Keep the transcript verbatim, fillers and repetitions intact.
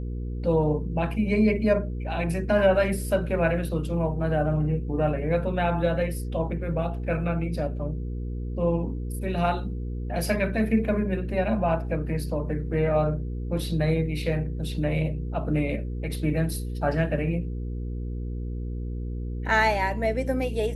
तो बाकी यही है कि अब जितना ज्यादा इस सब के बारे में सोचूंगा उतना ज्यादा मुझे बुरा लगेगा, तो मैं अब ज्यादा इस टॉपिक पे बात करना नहीं चाहता हूँ। तो फिलहाल ऐसा करते हैं, फिर कभी मिलते हैं ना, बात करते हैं इस टॉपिक पे और कुछ नए विषय, कुछ नए अपने एक्सपीरियंस साझा करेंगे। हाँ यार, मैं भी तुम्हें यही